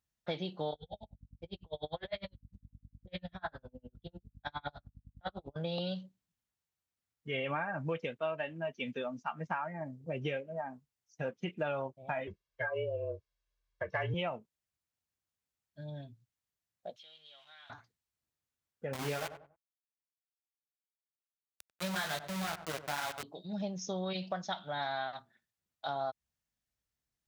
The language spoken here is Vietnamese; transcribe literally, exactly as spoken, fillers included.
thế thì cô thế thì cô lên lên hẳn kim à, cao thủ đi. Dễ quá, bữa trước tôi đánh ờ, chiến tướng sáu mươi sáu nha, bây giờ nó là sở thích là Thế à? phải cày ờ, phải cày nhiều, Ừ, phải chơi nhiều ha. chơi nhiều lắm. Nhưng mà nói chung là cửa vào thì cũng hên xui, quan trọng là ờ,